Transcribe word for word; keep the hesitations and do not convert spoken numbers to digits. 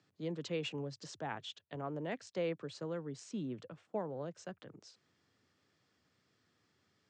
The invitation was dispatched, and on the next day Priscilla received a formal acceptance.